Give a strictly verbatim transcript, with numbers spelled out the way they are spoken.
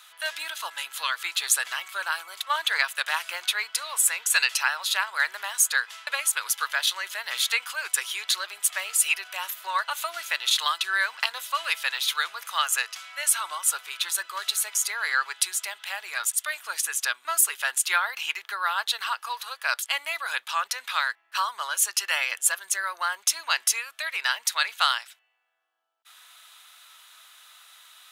The beautiful main floor features a nine-foot island, laundry off the back entry, dual sinks, and a tile shower in the master. The basement was professionally finished, includes a huge living space, heated bath floor, a fully finished laundry room, and a fully finished room with closet. This home also features a gorgeous exterior with two stamp patios, sprinkler system, mostly fenced yard, heated garage, and hot-cold hookups, and neighborhood pond and park. Call Melissa today at seven zero one, two one two, three nine two five.